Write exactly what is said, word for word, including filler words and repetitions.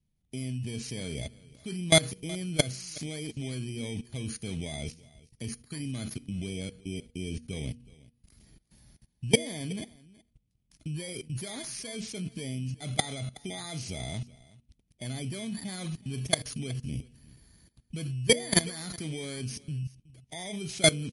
in this area. Pretty much in the slate where the old coaster was is pretty much where it is going. Then, they Josh says some things about a plaza, and I don't have the text with me. But then, afterwards, all of a sudden,